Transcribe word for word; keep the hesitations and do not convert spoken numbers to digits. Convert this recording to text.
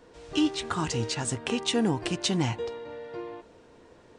Each cottage has a kitchen or kitchenette.